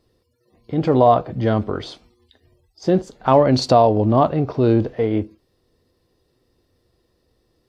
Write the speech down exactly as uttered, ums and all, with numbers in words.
Interlock jumpers. Since our install will not include a